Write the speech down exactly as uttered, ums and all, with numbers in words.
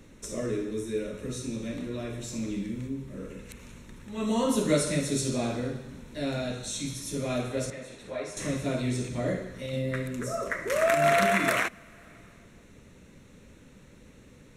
Started, was it a personal event in your life or someone you knew? Or? My mom's a breast cancer survivor. Uh, she survived breast cancer twice, twenty-five years apart, and uh,